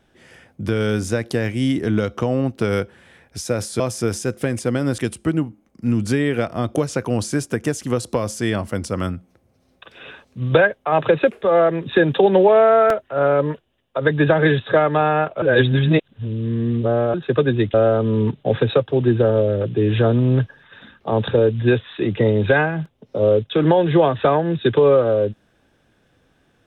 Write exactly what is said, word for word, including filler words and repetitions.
de Zachary Lecomte. Euh, ça se passe cette fin de semaine. Est-ce que tu peux nous, nous dire en quoi ça consiste? Qu'est-ce qui va se passer en fin de semaine? Ben, en principe, euh, c'est un tournoi euh, avec des enregistrements. Euh, je devinais, euh, c'est pas des équipes. Euh, on fait ça pour des, euh, des jeunes entre dix et quinze ans. Euh, tout le monde joue ensemble. C'est pas euh,